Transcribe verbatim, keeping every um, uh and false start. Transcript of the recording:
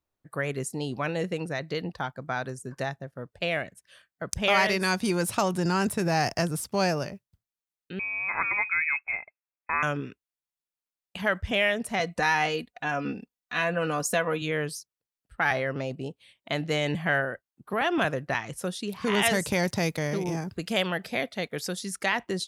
greatest need. One of the things I didn't talk about is the death of her parents. Her parents. Oh, I didn't know if he was holding on to that as a spoiler. Um, her parents had died, um, I don't know, several years prior, maybe. And then her grandmother died. So she has. Who was her caretaker. Who yeah. became her caretaker. So she's got this